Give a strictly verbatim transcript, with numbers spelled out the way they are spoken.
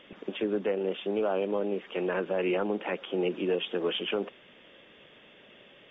این چیز دلنشینی برای ما نیست که نظریه‌مون تکینگی داشته باشه، چون